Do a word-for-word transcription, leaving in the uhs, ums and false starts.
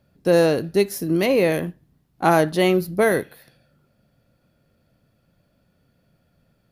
the Dixon mayor, uh, James Burke.